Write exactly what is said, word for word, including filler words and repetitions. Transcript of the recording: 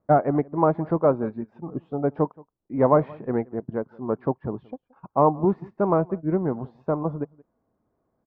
Ya emekli maaşını çok az vereceksin. Üstüne de çok yavaş emekli yapacaksın. Böyle çok çalışacaksın. Ama bu sistem artık yürümüyor. Bu sistem nasıl